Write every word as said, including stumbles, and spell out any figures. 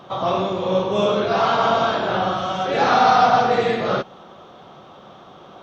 हमको बुलाना या